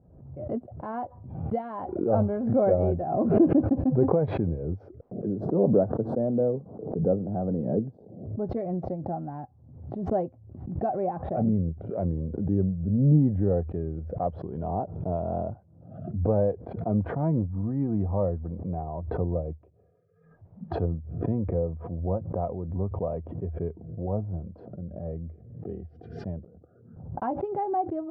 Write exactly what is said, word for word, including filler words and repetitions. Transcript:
It's at dat oh, underscore Ado. The question is, is it still a breakfast sando that doesn't have any eggs? What's your instinct on that? Just like gut reaction. I mean, I mean, the, the knee jerk is absolutely not. Uh, but I'm trying really hard now to like to think of what that would look like if it wasn't an egg-based sandwich. I think I might be able